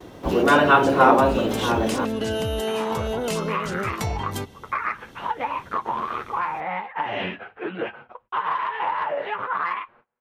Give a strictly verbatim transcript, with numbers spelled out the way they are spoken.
ขอบคุณมากนะครับนะครับวันสวัสดีครับนะครับ